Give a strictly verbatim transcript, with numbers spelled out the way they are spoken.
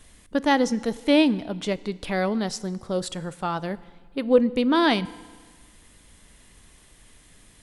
But that isn't the thing, objected Carol, nestling close to her father. It wouldn't be mine.